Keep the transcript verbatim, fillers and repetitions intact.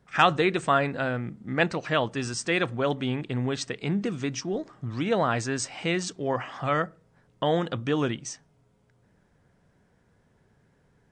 How they define um, mental health is a state of well-being in which the individual realizes his or her own abilities.